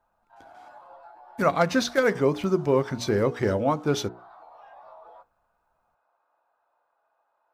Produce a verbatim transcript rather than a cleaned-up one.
You know, I just got to go through the book and say, okay, I want this.